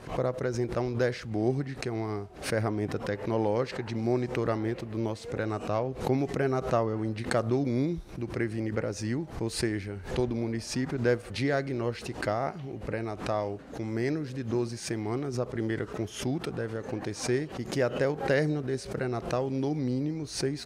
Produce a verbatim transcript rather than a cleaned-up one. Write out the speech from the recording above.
para apresentar um dashboard, que é uma ferramenta tecnológica de monitoramento do nosso pré-natal. Como o pré-natal é o indicador um do Previne Brasil, ou seja, todo município deve diagnosticar o pré-natal com menos de doze semanas, a primeira consulta deve acontecer e que até o término desse pré-natal, no mínimo, seis